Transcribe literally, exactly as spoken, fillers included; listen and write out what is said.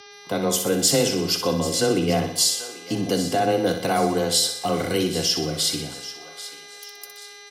Tant els francesos com els aliats intentaren atraure's al rei de Suècia.